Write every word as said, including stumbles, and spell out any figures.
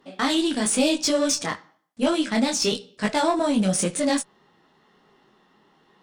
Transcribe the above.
愛梨が成長した。良い話、片思いの切なさ。